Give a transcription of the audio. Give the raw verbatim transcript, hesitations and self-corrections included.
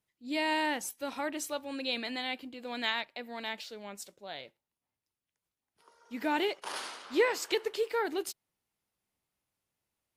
Yes, the hardest level in the game, and then I can do the one that everyone actually wants to play. You got it? Yes, get the key card. Let's